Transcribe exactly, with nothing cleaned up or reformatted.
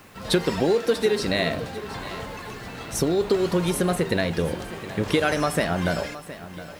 ちょっとぼーっとしてるしね、相当研ぎ澄ませてないと避けられません、あんなの。